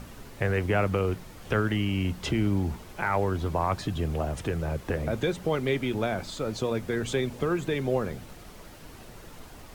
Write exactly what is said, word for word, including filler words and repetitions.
and they've got about thirty-two hours of oxygen left in that thing. At this point, maybe less. So, so like they're saying Thursday morning.